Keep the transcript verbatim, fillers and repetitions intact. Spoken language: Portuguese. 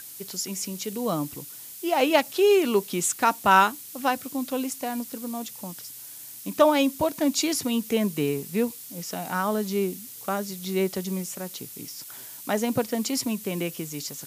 em sentido amplo. E aí, aquilo que escapar vai para o controle externo do Tribunal de Contas. Então, é importantíssimo entender, viu? Essa é a aula de quase direito administrativo, isso. Mas é importantíssimo entender que existe essa